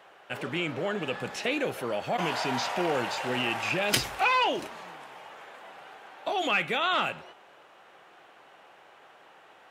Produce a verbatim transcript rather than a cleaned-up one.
After being born with a potato for a heart, in sports where you just... Oh! Oh, my God!